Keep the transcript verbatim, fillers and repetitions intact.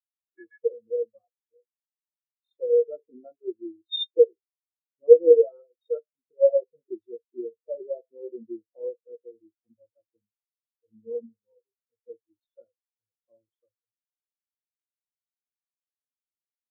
to train robots with. So let's remember the state. Another uh, exception to that, I think, is if you're playback mode and do a power cycle, you come back up in, in normal mode because you set the power cycle.